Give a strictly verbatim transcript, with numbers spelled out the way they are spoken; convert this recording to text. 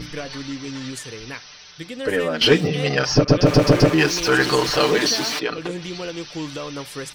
Приложение меня приветствовали голосовые ассистенты.